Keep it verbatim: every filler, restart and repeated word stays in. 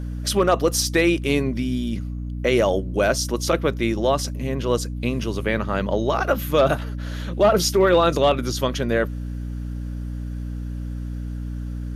Next one up, let's stay in the A L West. Let's talk about the Los Angeles Angels of Anaheim. A lot of, uh, a lot of storylines, a lot of dysfunction there.